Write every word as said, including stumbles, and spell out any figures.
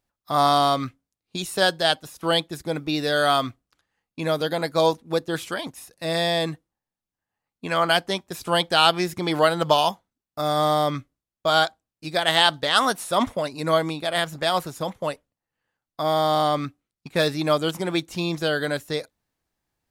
Um, he said that the strength is going to be their, um, you know, they're going to go with their strengths. And, you know, and I think the strength obviously is going to be running the ball. Um, but you got to have balance at some point. You know what I mean? You got to have some balance at some point. Um, because, you know, there's going to be teams that are going to say,